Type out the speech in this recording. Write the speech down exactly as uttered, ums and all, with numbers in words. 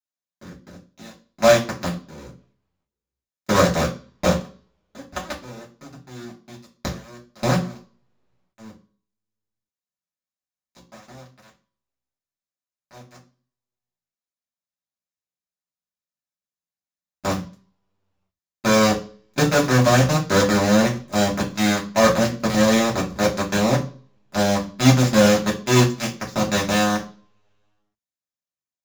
Just as a reminder for everyone, um, if you are unfamiliar with what we're doing, um, even though it is Easter Sunday now,